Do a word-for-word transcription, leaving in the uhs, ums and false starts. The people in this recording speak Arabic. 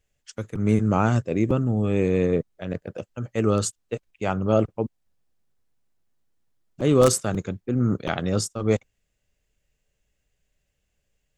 مش فاكر مين معاها تقريبا، ويعني كانت افلام حلوه يا اسطى، بتحكي عن بقى الحب. ايوه يا اسطى، يعني كان فيلم يعني يا اسطى بيحكي.